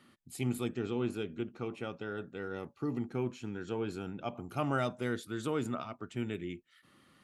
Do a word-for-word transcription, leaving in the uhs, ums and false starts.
it seems like there's always a good coach out there. They're a proven coach, and there's always an up and comer out there. So there's always an opportunity.